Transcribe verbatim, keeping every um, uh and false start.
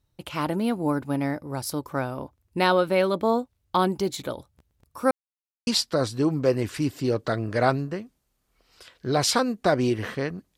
Academy Award winner Russell Crowe. Now available on digital. Crowe. Vistas de un beneficio tan grande, la Santa Virgen